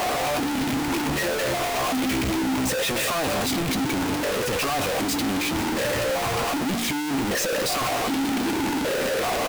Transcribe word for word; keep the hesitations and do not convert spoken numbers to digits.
Section five asks you to do the driver installation. Which you accept the start.